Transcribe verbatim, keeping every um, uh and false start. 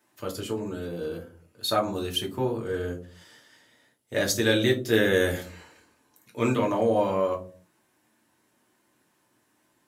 præstation øh, sammen mod F C K. Øh, jeg stiller lidt øh, undrende over,